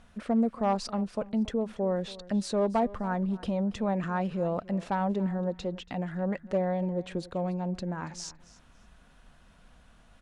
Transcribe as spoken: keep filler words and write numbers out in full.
from the cross on foot into a forest, and so by prime he came to an high hill, and found an hermitage, and a hermit therein which was going unto mass.